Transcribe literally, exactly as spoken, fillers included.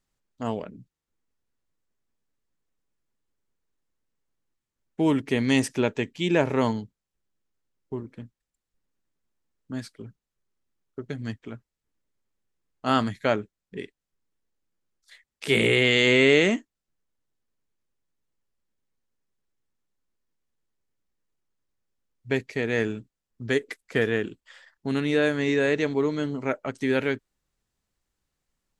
Ah, bueno. Pulque, mezcla, tequila, ron. Pulque, mezcla. Creo que es mezcla. Ah, mezcal. Eh, ¿Qué? Becquerel. Becquerel. Una unidad de medida aérea en volumen, ra- actividad